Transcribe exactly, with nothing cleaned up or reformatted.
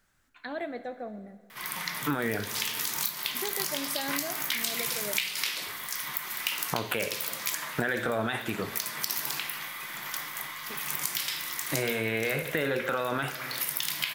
Ahora me toca una. Muy bien. Yo estoy pensando en electrodoméstico. Ok. Un electrodoméstico. Sí. Eh, este electrodoméstico.